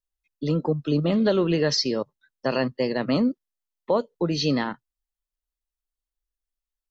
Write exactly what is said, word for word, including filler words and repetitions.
L'incompliment de l'obligació de reintegrament pot originar